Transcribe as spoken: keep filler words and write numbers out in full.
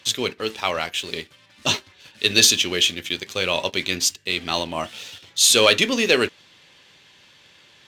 Just go with Earth Power, actually, in this situation if you're the Claydol up against a Malamar. So I do believe that